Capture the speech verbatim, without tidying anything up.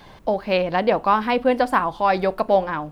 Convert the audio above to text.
โอเคแล้วเดี๋ยวก็ให้เพื่อนเจ้าสาวคอยยกกระโปรงเอา